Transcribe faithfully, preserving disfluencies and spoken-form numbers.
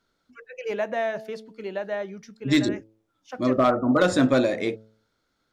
के लिए अलग है, फेसबुक के लिए अलग है, यूट्यूब के लिए अलग है। मैं बता देता हूँ, बड़ा सिंपल है। एक